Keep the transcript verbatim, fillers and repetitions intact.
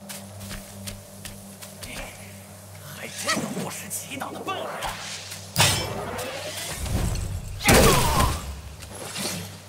还真有不识祈祷的笨人。